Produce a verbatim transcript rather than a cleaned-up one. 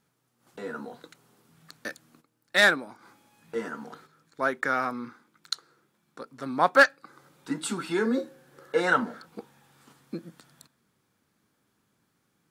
Animal. A- animal. Animal. Like, um, the, the Muppet? Didn't you hear me? Animal.